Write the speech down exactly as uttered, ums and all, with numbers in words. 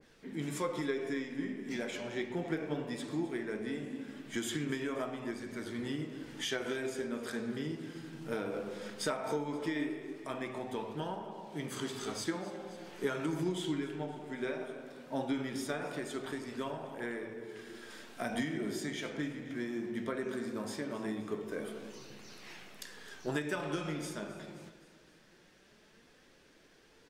Une fois qu'il a été élu, il a changé complètement de discours et il a dit « Je suis le meilleur ami des États-Unis, Chavez est notre ennemi euh, ». Ça a provoqué un mécontentement, une frustration et un nouveau soulèvement populaire en deux mille cinq, et ce président est, a dû s'échapper du, du palais présidentiel en hélicoptère. On était en deux mille cinq.